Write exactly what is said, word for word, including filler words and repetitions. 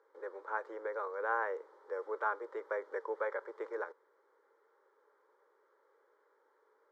เดี๋ยวผมพาทีมไปก่อนก็ได้เดี๋ยวกูตามพี่ติ๊กไปเดี๋ยวกูไปกับพี่ติ๊กทีหลัง